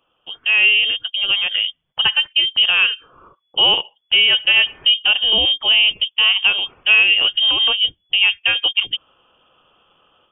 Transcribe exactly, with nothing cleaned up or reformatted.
Usted le está tirando a hacer. Para cantidad. Oh, y yo te digo, no puede estar a usted. Yo no soy de tanto que